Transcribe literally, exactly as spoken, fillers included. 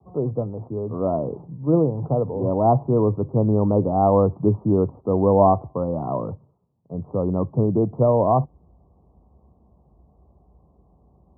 that he's done this year. Right. Really incredible. Yeah, last year was the Kenny Omega Hour. This year it's the Will Ospreay Hour. And so, you know, Kenny did tell Ospreay